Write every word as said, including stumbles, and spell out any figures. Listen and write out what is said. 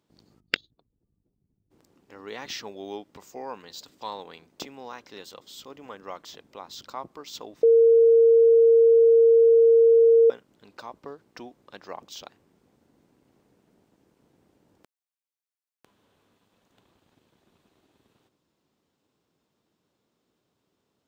The reaction we will perform is the following: two molecules of sodium hydroxide plus copper sulfate and copper two hydroxide.